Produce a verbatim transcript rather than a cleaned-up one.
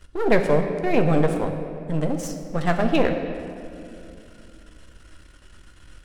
Wonderful, very wonderful. And this, what have I here?